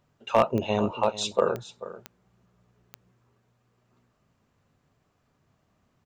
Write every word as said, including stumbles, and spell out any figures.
Tottenham Hotspur